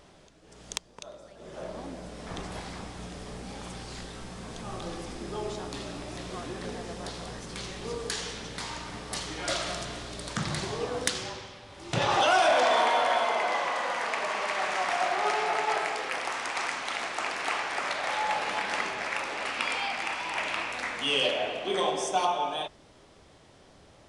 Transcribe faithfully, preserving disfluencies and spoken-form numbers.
Yeah, we're gonna stop on that.